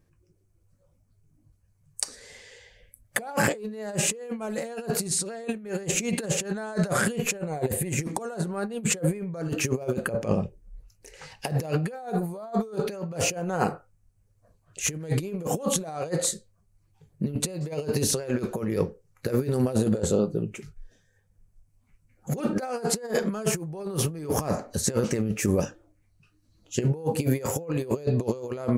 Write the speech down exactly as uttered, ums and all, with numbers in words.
כך עיני השם על ארץ ישראל מראשית השנה עד אחרית שנה, לפי שכל הזמנים שווים בה לתשובה וכפרה. הדרגה הגבוהה ביותר בשנה שמגיעים בחוץ לארץ נמצאת בארץ ישראל בכל יום. תבינו מה זה בעשרת ימי תשובה. חוץ לארץ זה משהו בונוס מיוחד, עשרת ימי תשובה, שבו כביכול יורד בורא עולם